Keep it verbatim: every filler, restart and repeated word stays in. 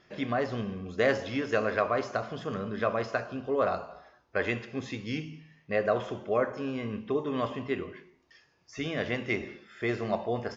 Aqui mais uns dez dias ela já vai estar funcionando, já vai estar aqui em Colorado, para a gente conseguir, né, dar o suporte em, em todo o nosso interior. Sim, a gente fez uma ponte